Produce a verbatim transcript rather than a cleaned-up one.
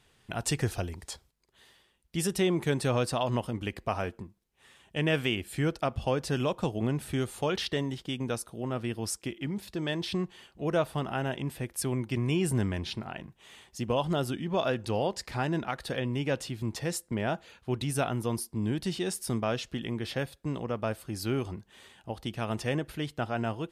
Artikel verlinkt. Diese Themen könnt ihr heute auch noch im Blick behalten. N R W führt ab heute Lockerungen für vollständig gegen das Coronavirus geimpfte Menschen oder von einer Infektion genesene Menschen ein. Sie brauchen also überall dort keinen aktuellen negativen Test mehr, wo dieser ansonsten nötig ist, zum Beispiel in Geschäften oder bei Friseuren. Auch die Quarantänepflicht nach einer Rückkehr